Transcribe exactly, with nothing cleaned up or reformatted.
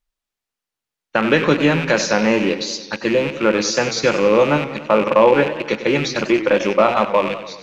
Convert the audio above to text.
També collíem cassanelles, aquella inflorescència rodona que fa el roure i que fèiem servir per a jugar a boles.